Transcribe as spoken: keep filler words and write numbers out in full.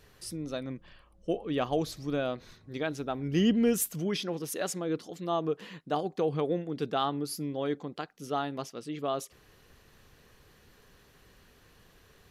in seinem ja, Haus, wo der die ganze Zeit am Leben ist, wo ich ihn auch das erste Mal getroffen habe. Da hockt er auch herum und da müssen neue Kontakte sein, was weiß ich was.